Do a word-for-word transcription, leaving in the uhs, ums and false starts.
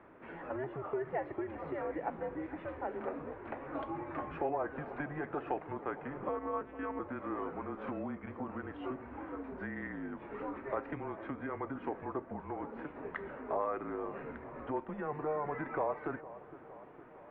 সব আর্টিস্টদেরই একটা স্বপ্ন থাকে, আর আজকে আমাদের মনে হচ্ছে ও এগ্রি করবে নিশ্চয়ই যে আজকে মনে হচ্ছে যে আমাদের স্বপ্নটা পূর্ণ হচ্ছে। আর যতই আমরা আমাদের কাস্ট আর